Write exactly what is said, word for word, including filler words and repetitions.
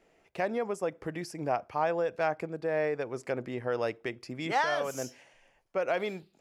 Kenya was like producing that pilot back in the day that was going to be her like big T V yes! show. And then, but I mean,